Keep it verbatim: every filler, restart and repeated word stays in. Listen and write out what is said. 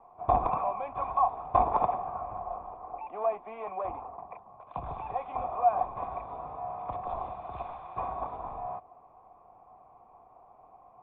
Momentum up. U A V in waiting. Taking the flag.